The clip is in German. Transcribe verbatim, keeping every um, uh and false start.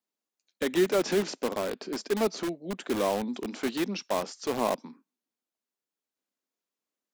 Er gilt als hilfsbereit, ist immerzu gut gelaunt und für jeden Spaß zu haben.